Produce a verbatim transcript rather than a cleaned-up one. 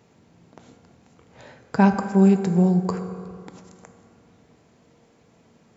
как воет волк